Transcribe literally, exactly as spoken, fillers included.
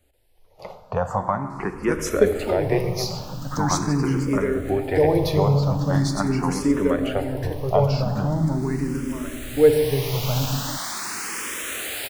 Der Verband plädiert für ein freiwilliges, pluralistisches Angebot der Religions- und Anschauungsgemeinschaften.